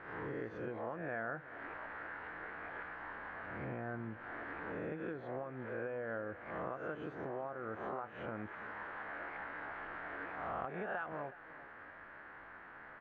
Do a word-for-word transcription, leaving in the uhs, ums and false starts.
is on there, and I think there's one there. Uh, that's just the water reflection. Uh, I'll get that one.